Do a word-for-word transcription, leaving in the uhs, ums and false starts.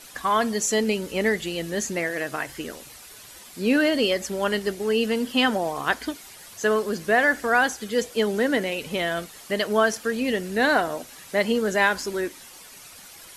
condescending energy in this narrative, I feel. You idiots wanted to believe in Camelot, so it was better for us to just eliminate him than it was for you to know that he was absolute